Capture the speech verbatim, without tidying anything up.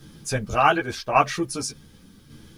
Zentrale des Staatsschutzes